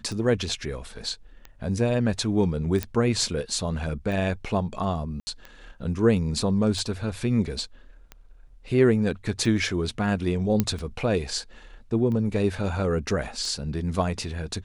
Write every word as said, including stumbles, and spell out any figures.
to the registry office, and there met a woman with bracelets on her bare, plump arms and rings on most of her fingers. Hearing that Katusha was badly in want of a place, the woman gave her her address and invited her to